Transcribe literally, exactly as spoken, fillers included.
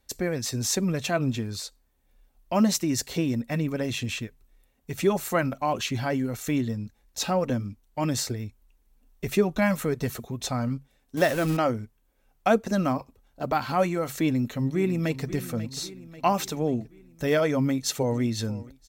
experiencing similar challenges. Honesty is key in any relationship. If your friend asks you how you are feeling, tell them honestly. If you're going through a difficult time, let them know. Opening up about how you are feeling can really make a difference. After all, they are your mates for a reason.